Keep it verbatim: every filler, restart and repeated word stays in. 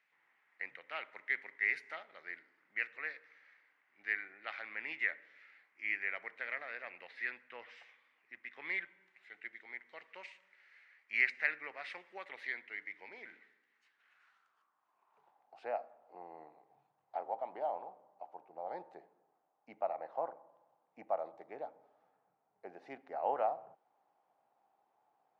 En total. ¿Por qué? Porque esta, la del miércoles de las Almenillas y de la Puerta de Granada, eran doscientos y pico mil, ciento y pico mil cortos, y esta, el global, son cuatrocientos y pico mil. O sea, mmm, algo ha cambiado, ¿no? Afortunadamente. Y para mejor. Y para Antequera. Es decir, que ahora